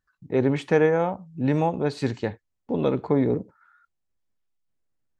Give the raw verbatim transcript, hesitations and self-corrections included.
erimiş tereyağı, limon ve sirke. Bunları koyuyorum.